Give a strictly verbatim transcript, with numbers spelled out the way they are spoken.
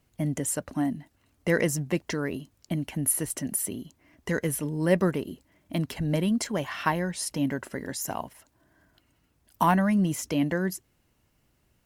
in discipline. There is victory in consistency. There is liberty in committing to a higher standard for yourself. Honoring these standards